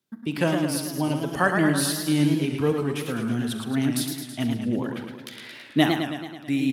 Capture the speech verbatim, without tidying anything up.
becomes one of the partners in a brokerage firm known as Grant and Ward. Now, the